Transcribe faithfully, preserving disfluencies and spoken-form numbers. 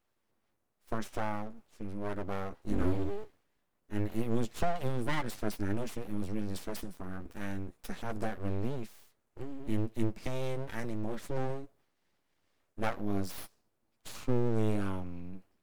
first child, she was worried about, you know, mm-hmm. and it was true, it was that distressing. I know she, it was really distressing for her, and to have that relief mm-hmm. in, in pain and emotionally, that was truly, um,